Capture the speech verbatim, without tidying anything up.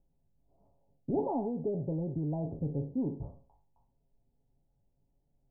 Woman wey get belle dey like pepper soup.